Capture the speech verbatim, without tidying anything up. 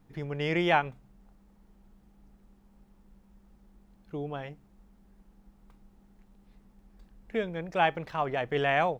พิมพ์วันนี้หรือยังรู้ไหมเรื่องนั้นกลายเป็นข่าวใหญ่ไปแล้ว